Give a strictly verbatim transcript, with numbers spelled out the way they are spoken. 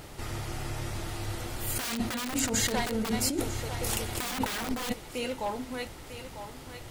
frying প্যানে সরষের তেল দিচ্ছি, তেল গরম হয়ে তেল গরম হয়ে তেল গরম হয়ে